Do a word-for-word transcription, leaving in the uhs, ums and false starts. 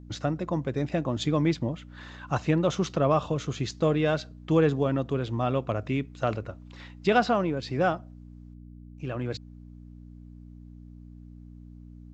constante competencia consigo mismos, haciendo sus trabajos, sus historias, tú eres bueno, tú eres malo, para ti, tal, tal, tal. Llegas a la universidad y la universidad